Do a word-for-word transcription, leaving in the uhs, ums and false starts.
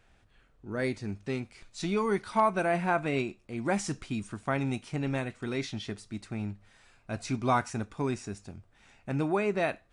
write and think. So you'll recall that I have a, a recipe for finding the kinematic relationships between uh, two blocks in a pulley system. And the way that